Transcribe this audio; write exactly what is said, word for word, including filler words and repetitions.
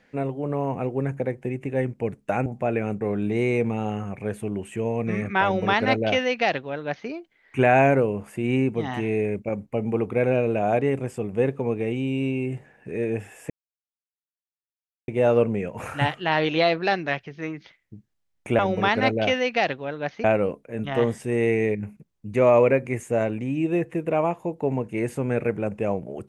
algunos, algunas características importantes para levantar problemas, M- resoluciones, para Más involucrar a humanas que la... de cargo, algo así. Claro, sí, Ya. porque para involucrar a la área y resolver, como que ahí eh, se queda dormido. La- las habilidades blandas que se dice. Más Claro, humanas que involucrarla. de cargo, algo así. Claro, Ya. entonces yo ahora que salí de este trabajo, como que eso me he replanteado mucho.